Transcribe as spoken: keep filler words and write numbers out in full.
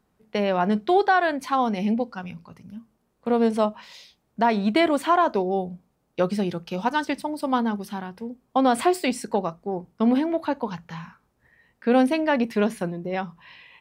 때와는 또 다른 차원의 행복감이었거든요. 그러면서 나 이대로 살아도, 여기서 이렇게 화장실 청소만 하고 살아도 어, 나 살 수 있을 것 같고 너무 행복할 것 같다, 그런 생각이 들었었는데요.